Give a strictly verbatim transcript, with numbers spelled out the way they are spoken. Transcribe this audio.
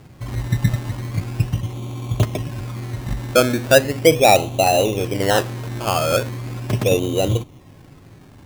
Then because it's a dragon file, we're gonna not call it. So we run the